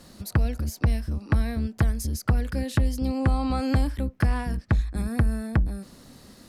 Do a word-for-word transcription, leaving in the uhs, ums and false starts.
Сколько смеха в моем танце, сколько жизни в ломаных руках. А-а-а.